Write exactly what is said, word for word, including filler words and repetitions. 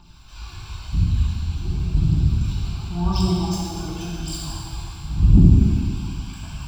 Можно